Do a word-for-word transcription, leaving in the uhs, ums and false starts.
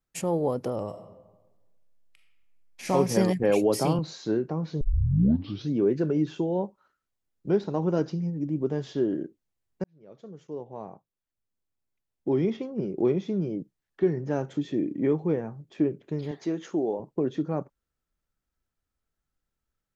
说我的双 OK 性恋 OK，我当属性。时当时我只是以为这么一说，没有想到会到今天这个地步。但是，但是你要这么说的话，我允许你，我允许你跟人家出去约会啊，去跟人家接触哦，或者去 club。